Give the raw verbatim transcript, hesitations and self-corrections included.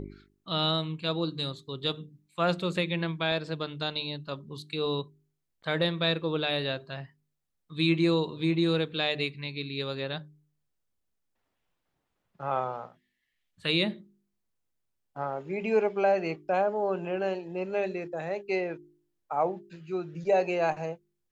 अम, क्या बोलते हैं उसको, जब फर्स्ट और सेकंड एम्पायर से बनता नहीं है तब उसके वो थर्ड एम्पायर को बुलाया जाता है, वीडियो वीडियो रिप्लाई देखने के लिए वगैरह। हाँ सही है। हाँ, वीडियो रिप्लाई देखता है, वो निर्णय निर्णय लेता है कि आउट जो दिया गया है